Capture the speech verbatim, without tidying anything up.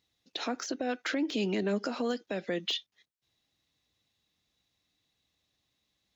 talks about drinking an alcoholic beverage.